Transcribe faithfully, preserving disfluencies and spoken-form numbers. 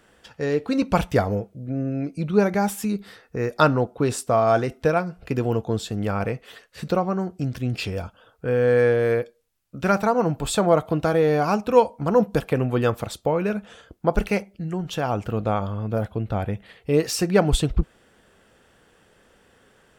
Eh, quindi partiamo. Mm, I due ragazzi eh, hanno questa lettera che devono consegnare, si trovano in trincea. Eh, della trama non possiamo raccontare altro, ma non perché non vogliamo far spoiler, ma perché non c'è altro da, da raccontare. Eh, seguiamo sempre